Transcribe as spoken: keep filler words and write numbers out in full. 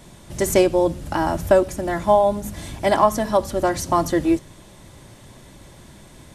disabled uh, folks in their homes, and it also helps with our sponsored youth.